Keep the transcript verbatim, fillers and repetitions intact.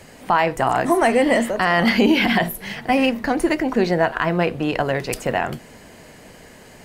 five dogs. Oh my goodness, that's and yes, and I've come to the conclusion that I might be allergic to them.